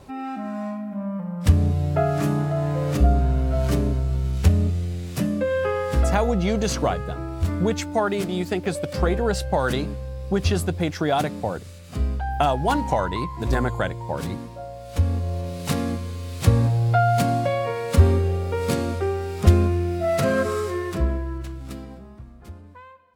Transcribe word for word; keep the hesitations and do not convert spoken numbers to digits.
How would you describe them? Which party do you think is the traitorous party? Which is the patriotic party? Uh, one party, the Democratic Party,